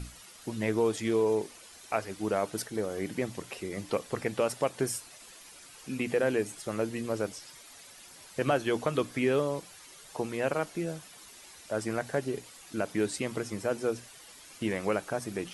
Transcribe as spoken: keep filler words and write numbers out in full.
un negocio asegurado, pues que le va a ir bien, porque en, to porque en todas partes literales son las mismas salsas. Es más, yo cuando pido comida rápida, así en la calle, la pido siempre sin salsas y vengo a la casa y le echo